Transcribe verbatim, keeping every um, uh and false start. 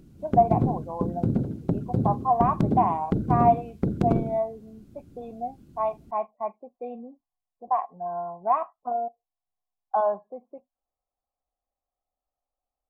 trước đây đã nổi rồi, là thì cũng có collab với cả Kai sixteen đấy, Kai Kai Kai sixteen ấy, cái bạn uh, rapper uh,